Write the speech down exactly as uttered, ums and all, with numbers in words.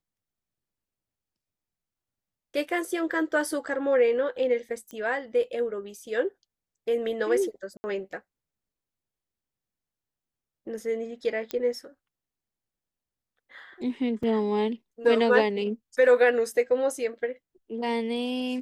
¿Qué canción cantó Azúcar Moreno en el Festival de Eurovisión en mil novecientos noventa? No sé ni siquiera quién es eso. Ajá, quedó mal. No Bueno, mal, gané. pero ganó usted como siempre. Gané.